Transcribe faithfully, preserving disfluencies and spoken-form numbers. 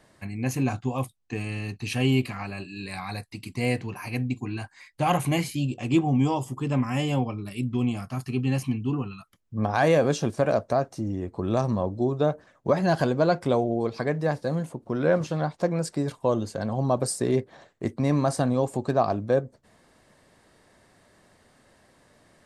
يعني الناس اللي هتقف ت- تشيك على ال- على التيكيتات والحاجات دي كلها. تعرف ناس يجي اجيبهم يقفوا كده معايا، ولا ايه الدنيا؟ هتعرف تجيب لي ناس من دول ولا لا؟ معايا يا باشا، الفرقة بتاعتي كلها موجودة. واحنا خلي بالك، لو الحاجات دي هتتعمل في الكلية مش هنحتاج ناس كتير خالص، يعني هما بس ايه، اتنين مثلا يقفوا كده على الباب.